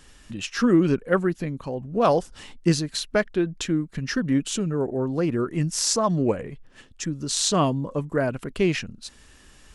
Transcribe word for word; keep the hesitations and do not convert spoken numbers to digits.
It is true that everything called wealth is expected to contribute sooner or later in some way to the sum of gratifications.